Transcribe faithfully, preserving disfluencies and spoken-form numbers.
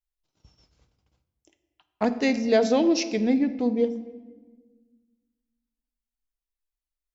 Отель для Золушки на ютубе.